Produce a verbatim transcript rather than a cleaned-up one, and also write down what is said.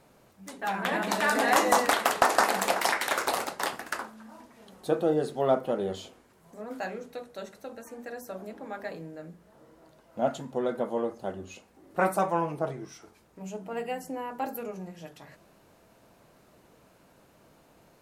Witamy. Witamy. Co to jest wolontariusz? Wolontariusz to ktoś, kto bezinteresownie pomaga innym. Na czym polega wolontariusz? Praca wolontariuszy może polegać na bardzo różnych rzeczach.